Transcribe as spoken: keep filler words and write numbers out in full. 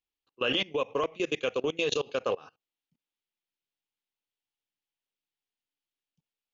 La llengua pròpia de Catalunya és el català.